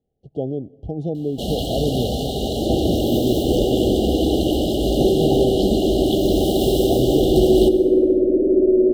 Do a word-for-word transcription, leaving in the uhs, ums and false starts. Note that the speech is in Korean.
북경은 평산네이처 아르메니아